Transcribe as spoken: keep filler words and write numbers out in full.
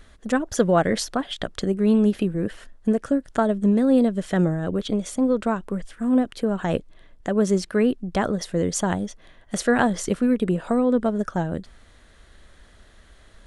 The drops of water splashed up to the green leafy roof, and the clerk thought of the million of ephemera which in a single drop were thrown up to a height that was as great, doubtless for their size, as for us if we were to be hurled above the clouds.